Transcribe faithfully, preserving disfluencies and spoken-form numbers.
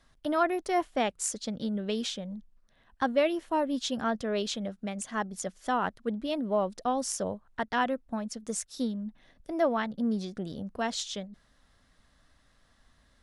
In order to effect such an innovation, a very far-reaching alteration of men's habits of thought would be involved also at other points of the scheme than the one immediately in question.